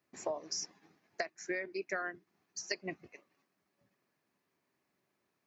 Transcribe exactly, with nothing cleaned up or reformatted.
Falls that rarely turn significant.